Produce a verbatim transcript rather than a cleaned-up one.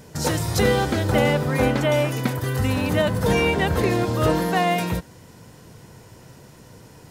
Just children every day need a clean and pure buffet.